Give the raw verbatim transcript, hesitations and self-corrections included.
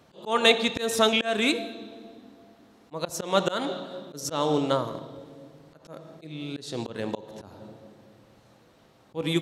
कोणे कितें सांगल्यारी म्हाका समाधान जावं ना. आतां इल्लेशें बरें बघता. For you